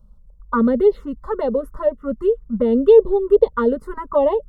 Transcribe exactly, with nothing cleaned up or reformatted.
আমাদের শিক্ষা ব্যবস্থার প্রতি ব্যঙ্গের ভঙ্গিতে আলোচনা করায়